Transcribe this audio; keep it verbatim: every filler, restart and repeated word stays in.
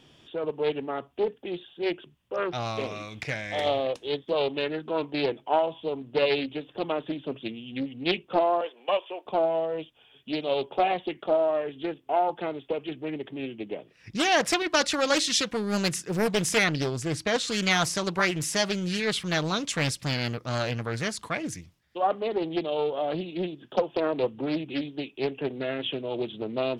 celebrating my fifty-sixth birthday. Oh, okay. Uh, and so, man, it's going to be an awesome day. Just come out and see some unique cars, muscle cars, you know, classic cars, just all kinds of stuff, just bringing the community together. Yeah, tell me about your relationship with Ruben, Ruben Samuels, especially now celebrating seven years from that lung transplant uh, anniversary. That's crazy. So I met him, you know, uh, he, he's co-founder of Breathe Easy International, which is a non